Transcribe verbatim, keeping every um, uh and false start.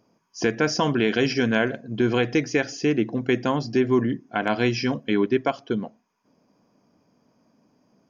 Cette assemblée régionale devrait exercer les compétences dévolues à la région et au département.